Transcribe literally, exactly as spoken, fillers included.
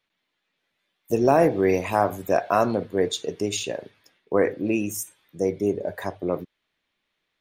The library have the unabridged edition, or at least they did a couple of years ago.